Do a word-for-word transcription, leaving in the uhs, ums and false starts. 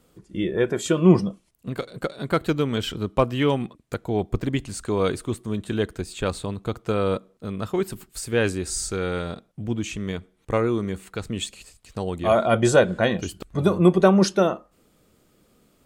И это все нужно. Как, как ты думаешь, подъем такого потребительского искусственного интеллекта сейчас, он как-то находится в связи с будущими прорывами в космических технологиях? А, обязательно, конечно. есть... Ну, потому что